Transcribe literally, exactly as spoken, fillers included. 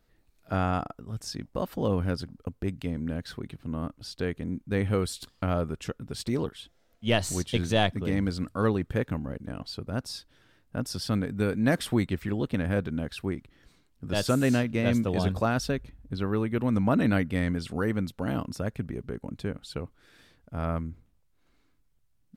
Uh, let's see. Buffalo has a, a big game next week, if I'm not mistaken. They host uh, the tr- the Steelers. Yes, which exactly. Is, the game is an early pick'em right now, so that's that's the Sunday. The next week, if you're looking ahead to next week, the that's, Sunday night game is one. a classic, is a really good one. The Monday night game is Ravens Browns. That could be a big one too. So, um,